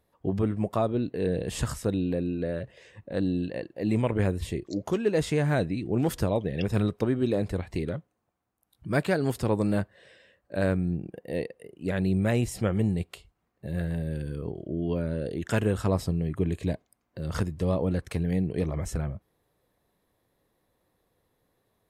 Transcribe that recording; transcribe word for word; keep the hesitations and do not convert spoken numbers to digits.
وبالمقابل الشخص اللي مر بهذا الشيء. وكل الأشياء هذه والمفترض يعني مثلا الطبيب اللي أنت رحتي له ما كان المفترض أنه يعني ما يسمع منك ويقرر خلاص أنه يقول لك لا خذ الدواء ولا تكلمين ويلا مع السلامة.